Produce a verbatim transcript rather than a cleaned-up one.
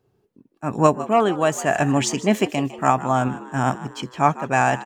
uh, well, probably was a, a more significant problem, uh, which you talk about,